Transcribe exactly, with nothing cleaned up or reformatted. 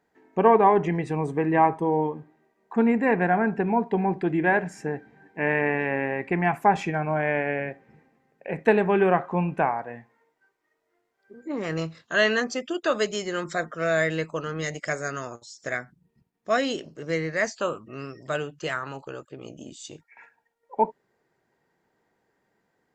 Però da oggi mi sono svegliato con idee veramente molto molto diverse eh, che mi affascinano e, e te le voglio raccontare. Bene, allora innanzitutto vedi di non far crollare l'economia di casa nostra, poi per il resto mm, valutiamo quello che mi dici.